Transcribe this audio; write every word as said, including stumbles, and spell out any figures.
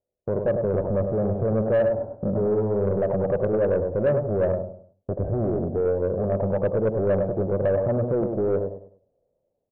por parte de la Fundación Seneca de la convocatoria de excelencia, es decir, de una convocatoria que lleva mucho tiempo trabajándose y que